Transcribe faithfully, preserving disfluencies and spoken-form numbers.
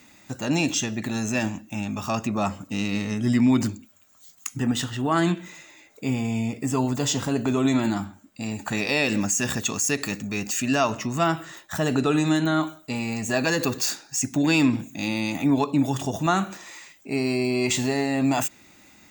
תתנית, שבגלל זה בחרתי בה ללימוד במשך שבועיים, זו העובדה שחלק גדול ממנה, כיעל, מסכת שעוסקת בתפילה או תשובה, חלק גדול ממנה זה אגדתות, סיפורים עם רוחות חוכמה, שזה מאפשר